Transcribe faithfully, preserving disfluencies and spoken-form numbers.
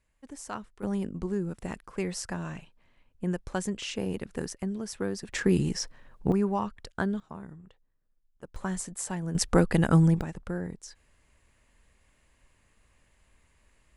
the soft, brilliant blue of that clear sky, in the pleasant shade of those endless rows of trees, where we walked unharmed, the placid silence broken only by the birds.